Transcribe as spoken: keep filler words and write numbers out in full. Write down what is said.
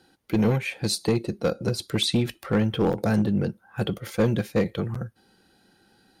Binoche has stated that this perceived parental abandonment had a profound effect on her.